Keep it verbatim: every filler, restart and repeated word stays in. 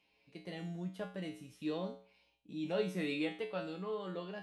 Hay que tener mucha precisión y no, y se divierte cuando uno logra